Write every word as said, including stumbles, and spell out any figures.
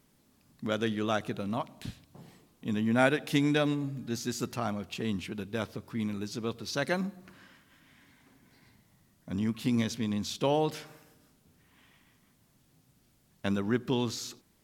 whether you like it or not. In the United Kingdom, this is a time of change with the death of Queen Elizabeth the Second. A new king has been installed, and the ripples